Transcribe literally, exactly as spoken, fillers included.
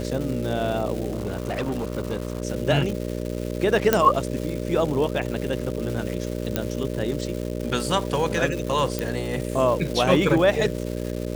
عشان هتلعبوا مرتدات. صدقني كده كده هو اصل في في امر واقع احنا كده كده كلنا هنعيشه، ان انشيلوتي هيمشي بالظبط، هو كده كده خلاص يعني اه وهيجي واحد